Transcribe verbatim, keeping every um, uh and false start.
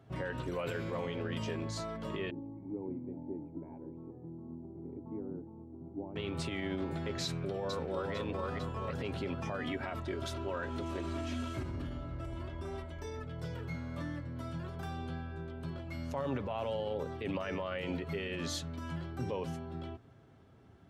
compared to other growing regions is really vintage matters here. If you're wanting to explore Oregon, Oregon, I think in part you have to explore it with vintage. Farm to bottle, in my mind, is both